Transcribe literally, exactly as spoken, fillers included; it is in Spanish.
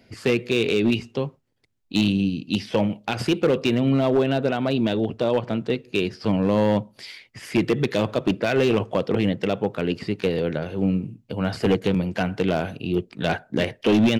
sé que he visto y, y son así, pero tienen una buena trama y me ha gustado bastante, que son los siete pecados capitales y los cuatro jinetes del apocalipsis, que de verdad es, un, es una serie que me encanta la, y la, la estoy viendo